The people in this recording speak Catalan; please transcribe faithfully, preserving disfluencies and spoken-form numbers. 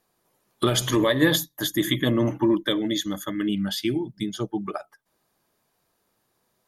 Les troballes testifiquen un protagonisme femení massiu dins el poblat.